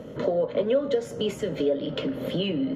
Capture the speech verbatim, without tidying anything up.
poor, and you'll just be severely confused.